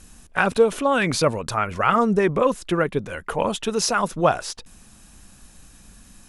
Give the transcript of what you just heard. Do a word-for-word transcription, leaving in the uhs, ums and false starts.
After flying several times round, they both directed their course to the southwest.